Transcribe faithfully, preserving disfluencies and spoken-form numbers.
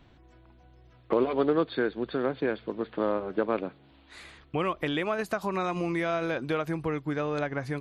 Hola, buenas noches. Muchas gracias por vuestra llamada. Bueno, el lema de esta Jornada Mundial de Oración por el Cuidado de la Creación